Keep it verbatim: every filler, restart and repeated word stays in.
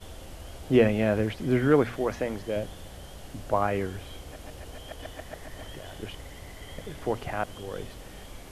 Yeah, yeah. There's there's really four things that buyers. Yeah, there's four categories.